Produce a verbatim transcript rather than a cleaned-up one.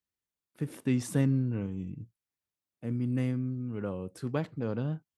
fifty Cent rồi Eminem rồi đồ Tupac đồ đó.